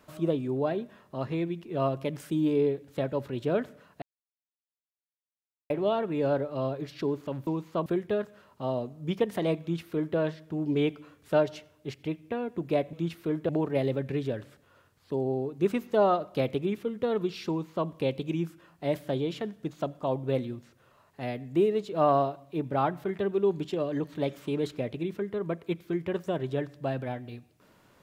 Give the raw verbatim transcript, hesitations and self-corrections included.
See the U I. Uh, here we uh, can see a set of results. Sidebar where uh, it shows some, some filters. Uh, we can select these filters to make search stricter to get these filters more relevant results. So this is the category filter which shows some categories as suggestions with some count values. And there is uh, a brand filter below which uh, looks like same as category filter, but it filters the results by brand name.